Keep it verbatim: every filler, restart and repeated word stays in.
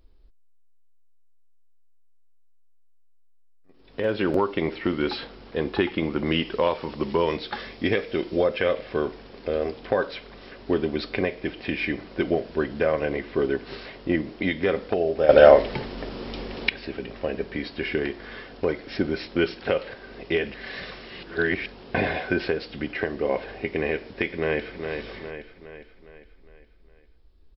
As you're working through this and taking the meat off of the bones, you have to watch out for um, parts where there was connective tissue that won't break down any further. You you got to pull that out. Let's see if I can find a piece to show you. Like, see this this tough edge. This has to be trimmed off. You're gonna have to take a knife, knife, knife, knife, knife, knife, knife.